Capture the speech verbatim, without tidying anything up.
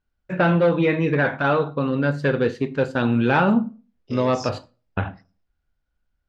Estando bien hidratado con unas cervecitas a un lado, no va a Es, pasar nada.